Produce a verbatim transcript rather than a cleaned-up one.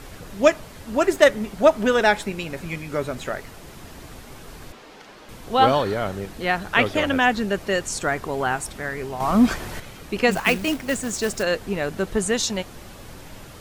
What what does that? What will it actually mean if the union goes on strike? Well, well yeah, I mean, yeah, I can't imagine that the strike will last very long, because I think this is just a you know the positioning